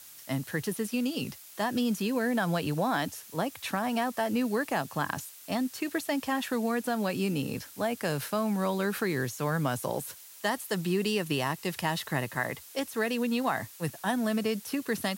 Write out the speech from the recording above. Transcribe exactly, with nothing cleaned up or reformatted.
and purchases you need. That means you earn on what you want, like trying out that new workout class, and two percent cash rewards on what you need, like a foam roller for your sore muscles. That's the beauty of the Active Cash credit card. It's ready when you are, with unlimited two percent